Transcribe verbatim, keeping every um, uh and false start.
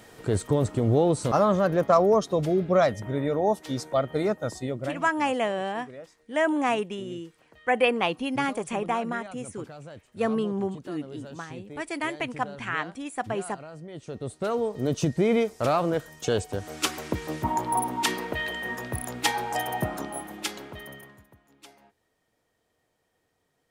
с конским волосом. Она нужна для того, чтобы убрать с гравировки, из портрета, с ее границы. คิดว่าไงเหรอเริ่มไงดีประเด็นไหนที่น่าจะใช้ได้มากที่สุดยังมีมุมอื่นอีกไหมเพราะฉะนั้นเป็นคำถามที่สบายๆ размечу эту стелу на четыре равных части.